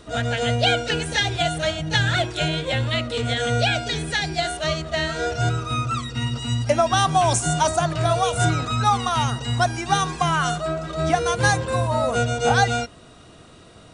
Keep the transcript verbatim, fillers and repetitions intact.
Y nos vamos a Salcahuasi, Loma, Matibamba, Yananaco. ¡Ay!